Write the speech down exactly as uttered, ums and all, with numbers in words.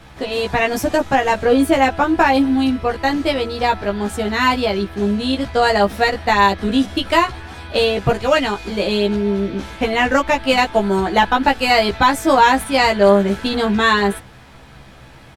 Eh, para nosotros, para la provincia de La Pampa, es muy importante venir a promocionar y a difundir toda la oferta turística, eh, porque bueno, eh, General Roca queda como, La Pampa queda de paso hacia los destinos más